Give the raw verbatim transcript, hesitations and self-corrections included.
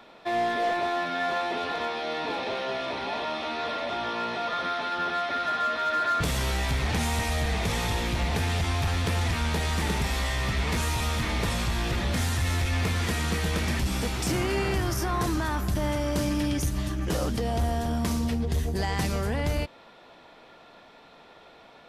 Down like rain.